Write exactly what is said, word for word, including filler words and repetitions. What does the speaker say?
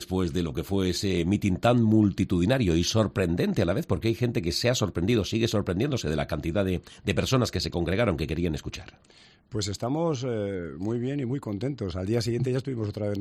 después de lo que fue ese mitin tan multitudinario y sorprendente a la vez, porque hay gente que se ha sorprendido, sigue sorprendiéndose de la cantidad de, de personas que se congregaron, que querían escuchar. Pues estamos eh, muy bien y muy contentos. Al día siguiente ya estuvimos otra vez